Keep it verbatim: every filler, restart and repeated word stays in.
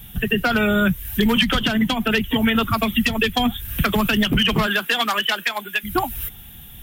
C'était ça le, les mots du coach à la mi-temps. On savait que si on met notre intensité en défense, ça commence à venir plus dur pour l'adversaire. On a réussi à le faire en deuxième mi-temps.